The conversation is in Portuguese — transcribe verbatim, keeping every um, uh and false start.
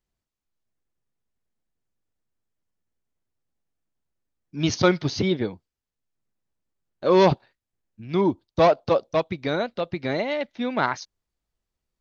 Missão Impossível. Oh, no, to- to- Top Gun, Top Gun é filmaço.